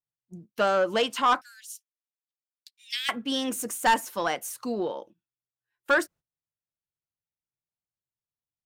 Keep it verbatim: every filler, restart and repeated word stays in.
the late talkers not being successful at school. First